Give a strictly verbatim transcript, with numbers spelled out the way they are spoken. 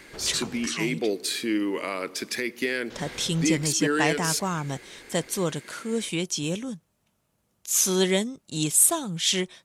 to be able to uh, to take in the experience. 他听见那些白大褂们在做着科学结论。此人已丧失